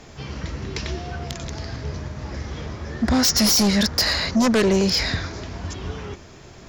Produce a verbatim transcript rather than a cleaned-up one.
Баста Зиверт, не болей.